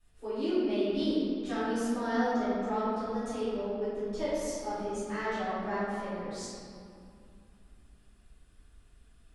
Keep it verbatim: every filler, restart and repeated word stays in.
For you, maybe, Johnny smiled and dropped on the table with the tips of his agile brown fingers.